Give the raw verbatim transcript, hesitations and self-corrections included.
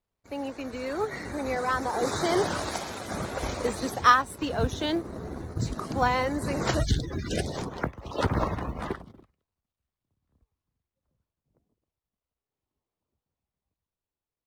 thing you can do when you're around the ocean is just ask the ocean to cleanse and cleanse.